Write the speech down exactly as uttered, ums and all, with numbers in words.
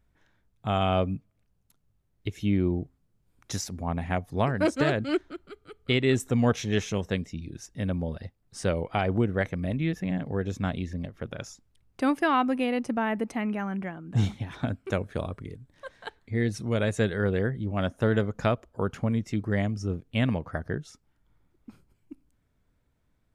Um, if you just want to have lard instead, it is the more traditional thing to use in a mole. So I would recommend using it. We're just not using it for this. Don't feel obligated to buy the ten gallon drum, though. Yeah, don't feel obligated. Here's what I said earlier. You want a third of a cup or twenty-two grams of animal crackers.